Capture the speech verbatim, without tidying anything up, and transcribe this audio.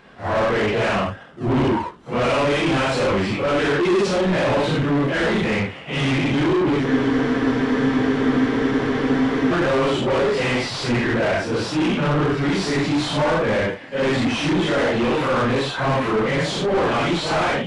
Heart rate down. Ooh. Well, maybe not so easy, but there is something that helps improve everything, and you can do it with your knows what it takes to sleep your best. The Sleep Number three sixty Smart Bed, as you choose your ideal firmness, comfort, and support on each side.